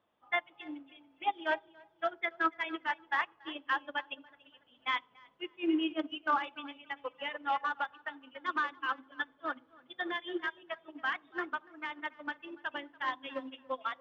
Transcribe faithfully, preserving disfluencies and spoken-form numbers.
seventeen billion doses ng Sinovac vaccine ang dumating sa Pilipinas. fifteen million dito ay binili ng gobyerno habang isang milyon naman ang sunod-sunod. Ito na rin ang ikatlong batch ng bakuna na dumating sa bansa ngayong linggo at